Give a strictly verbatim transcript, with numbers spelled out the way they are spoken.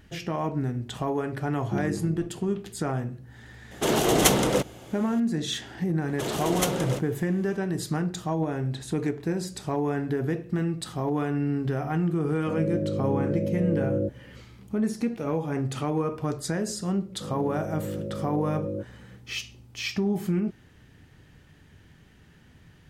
Verstorbenen. Trauern kann auch heißen, betrübt sein. Wenn man sich in einer Trauer befindet, dann ist man trauernd. So gibt es trauernde Witwen, trauernde Angehörige, trauernde Kinder. Und es gibt auch einen Trauerprozess und Trauer, Trauerstufen.